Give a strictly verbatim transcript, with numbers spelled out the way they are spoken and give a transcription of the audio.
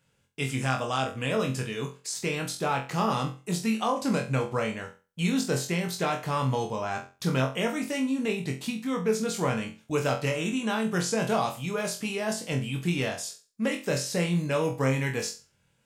If you have a lot of mailing to do, Stamps dot com is the ultimate no-brainer. Use the Stamps dot com mobile app to mail everything you need to keep your business running with up to eighty-nine percent off U S P S and U P S. Make the same no-brainer decision.